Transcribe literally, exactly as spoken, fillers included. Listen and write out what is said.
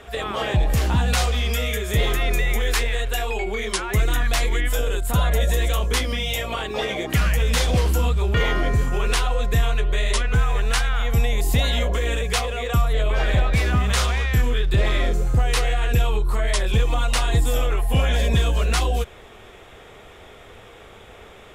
that money. I know these niggas in it, wishing that they were with me. When I make it to the top, it's just gon' be me and my nigga. Cause nigga was fucking with me when I was down the bad. When I give niggas shit, you better go get all your ass. And I'ma do the dance, pray that I never crash. Live my life to the fullest, you never know what.